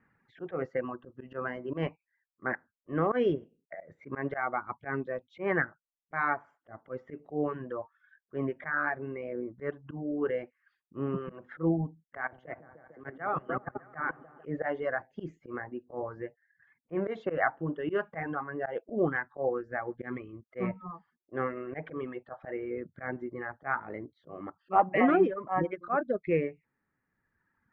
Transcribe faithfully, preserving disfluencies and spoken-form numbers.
Tu dove sei molto più giovane di me, ma noi eh, si mangiava a pranzo e a cena pasta, poi secondo, quindi carne, verdure, mm, frutta, cioè si mangiava una quantità esageratissima di cose. E invece appunto io tendo a mangiare una cosa, ovviamente, Mhm. non è che mi metto a fare pranzi di Natale, insomma. E Vabbè, noi io mi infatti. ricordo che